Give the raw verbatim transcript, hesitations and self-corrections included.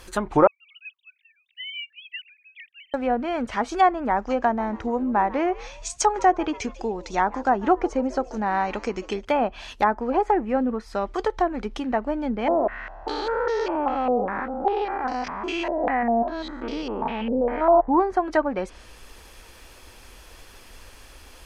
참 보람. 위원은 자신이 하는 야구에 관한 도움말을 시청자들이 듣고 야구가 이렇게 재밌었구나 이렇게 느낄 때 야구 해설위원으로서 뿌듯함을 느낀다고 했는데요. 좋은 성적을 냈